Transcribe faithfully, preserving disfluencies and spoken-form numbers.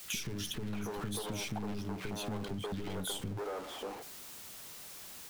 Что, что мне в коем случае не нужно пойти на конфедерацию?